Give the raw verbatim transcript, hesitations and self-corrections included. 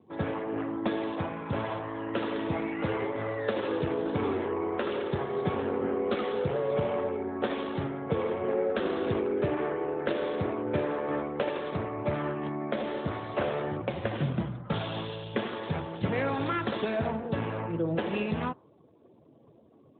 Tell myself you don't need no